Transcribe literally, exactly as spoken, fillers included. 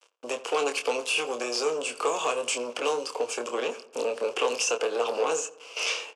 des points d'acupuncture ou des zones du corps à l'aide d'une plante qu'on fait brûler, donc une plante qui s'appelle l'armoise.